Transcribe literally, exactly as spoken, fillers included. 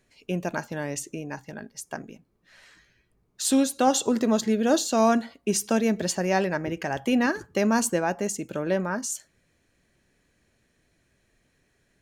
internacionales y nacionales también. Sus dos últimos libros son Historia empresarial en América Latina, temas, debates y problemas.